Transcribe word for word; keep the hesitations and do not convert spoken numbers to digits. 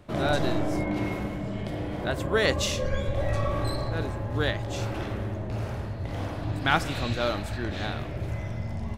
That is... That's rich. That is rich. If Mousy comes out, I'm screwed now.